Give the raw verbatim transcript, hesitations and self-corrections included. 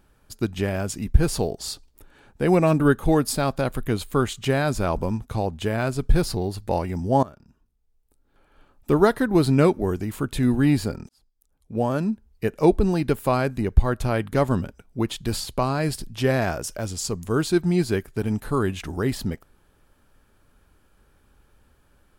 the Jazz Epistles. They went on to record South Africa's first jazz album called Jazz Epistles Volume one. The record was noteworthy for two reasons. One, it openly defied the apartheid government, which despised jazz as a subversive music that encouraged race mixing.